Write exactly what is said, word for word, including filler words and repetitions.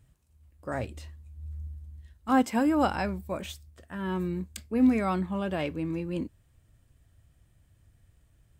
great. Oh, I tell you what, I watched um, when we were on holiday, when we went